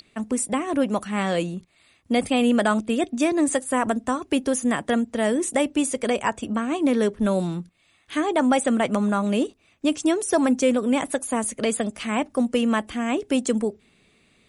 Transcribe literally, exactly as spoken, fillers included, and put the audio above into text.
ងពិស្ដារួចមកហើយនៅថ្ងៃនេះម្ដងទៀតយើងនឹងសិក្សាបន្តពីទស្សនៈត្រឹមត្រូវស្ដីពីសេចក្តីអធិប្បាយនៅលើភ្នំហើយដើម្បីសម្រេចបំណងនេះយើងខ្ញុំសូមអញ្ជើញលោកអ្នកសិក្សាសេចក្តីសង្ខេបគម្ពីរម៉ាថាយពីជំពូក